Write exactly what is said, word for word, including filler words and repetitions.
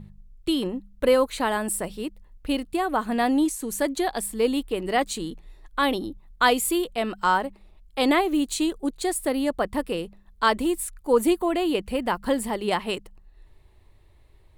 तीन प्रयोगशाळांसहित फिरत्या वाहनांनी सुसज्ज असलेली केंद्राची आणि आयसीएमआर एनआयव्हीची उच्च स्तरीय पथके आधीच कोझिकोडे येथे दाखल झाली आहेत.